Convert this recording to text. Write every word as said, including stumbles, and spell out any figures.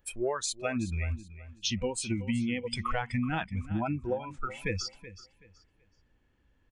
swore splendidly. She boasted of being able to crack a nut with one blow of her fist.